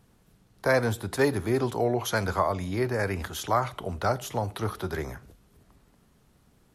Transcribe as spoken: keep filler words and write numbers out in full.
Tijdens de Tweede Wereldoorlog zijn de geallieerden erin geslaagd om Duitsland terug te dringen.